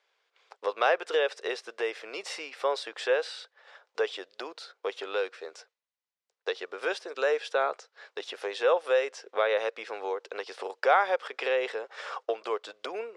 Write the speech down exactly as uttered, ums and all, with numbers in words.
Wat mij betreft is de definitie van succes dat je doet wat je leuk vindt. Dat je bewust in het leven staat, dat je van jezelf weet waar je happy van wordt en dat je het voor elkaar hebt gekregen om door te doen